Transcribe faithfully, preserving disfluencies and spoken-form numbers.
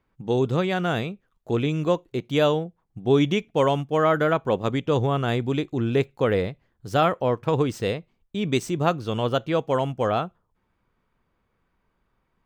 বৌধয়ানাই কলিঙ্গক এতিয়াও বৈদিক পৰম্পৰাৰ দ্বাৰা প্ৰভাৱিত হোৱা নাই বুলি উল্লেখ কৰে, যাৰ অৰ্থ হৈছে ই বেছিভাগ জনজাতীয় পৰম্পৰা